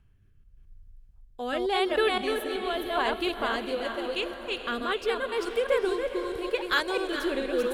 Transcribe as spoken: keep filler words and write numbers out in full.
Orlando Disney world পার্কে পা দেওয়া থেকে আমার যেন প্রতিটা রোগ থেকে আনন্দ ঝরে পড়ছে।